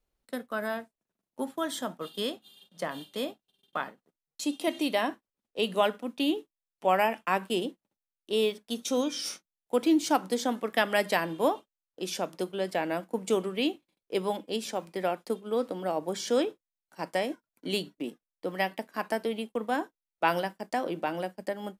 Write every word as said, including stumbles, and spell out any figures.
করার কুফল সম্পর্কে জানতে পারবে। শিক্ষার্থীরা এই গল্পটি পড়ার আগে এর কিছু কঠিন শব্দ সম্পর্কে আমরা জানব। এই শব্দগুলো জানা খুব জরুরি এবং এই শব্দের অর্থগুলো তোমরা অবশ্যই খাতায় লিখবে। তোমরা একটা খাতা তৈরি করবা, বাংলা খাতা। ওই বাংলা খাতার মধ্যে